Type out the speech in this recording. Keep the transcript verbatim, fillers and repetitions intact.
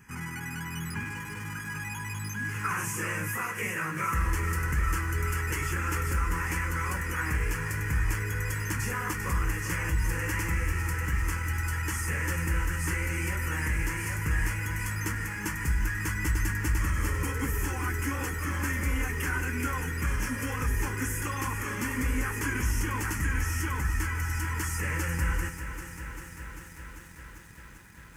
I said, fuck it, I'm gone. These drugs on my aeroplane. Jump on a jet plane. Set another city aflame. But before I go, baby, I gotta know. You wanna fuck a star? Meet me after the show. After the show. Set another